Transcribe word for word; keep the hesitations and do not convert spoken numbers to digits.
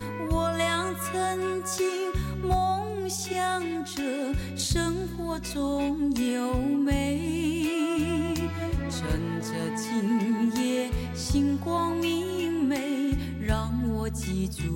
我俩曾经梦想着生活中有美，趁着今夜星光明媚，让我记住